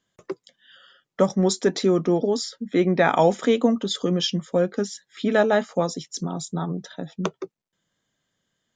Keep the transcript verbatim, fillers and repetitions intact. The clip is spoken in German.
Doch musste Theodorus wegen der Aufregung des römischen Volkes vielerlei Vorsichtsmaßnahmen treffen.